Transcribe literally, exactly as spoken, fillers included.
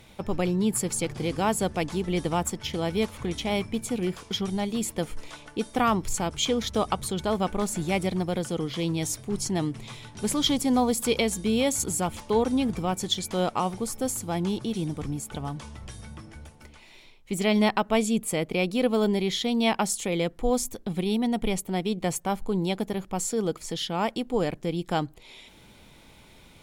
По больнице в секторе Газа погибли двадцать человек, включая пятерых журналистов. И Трамп сообщил, что обсуждал вопрос ядерного разоружения с Путиным. Вы слушаете новости эс би эс за вторник, двадцать шестое августа. С вами Ирина Бурмистрова. Федеральная оппозиция отреагировала на решение Australia Post временно приостановить доставку некоторых посылок в США и Пуэрто-Рико.